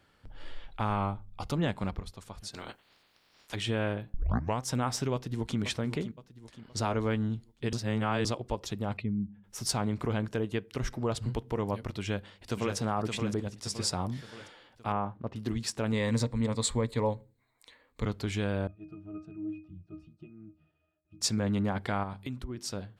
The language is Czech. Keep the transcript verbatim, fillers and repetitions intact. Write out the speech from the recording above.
A, a to mě jako naprosto fascinuje. Takže byla se následovat ty divoký myšlenky, zároveň je zaopatřit nějakým sociálním kruhem, který tě trošku bude aspoň podporovat, protože je to velice náročné být na té cestě sám. A na té druhé straně je nezapomínat na to svoje tělo, protože je to velice důležité, to cítění, víceméně nějaká intuice,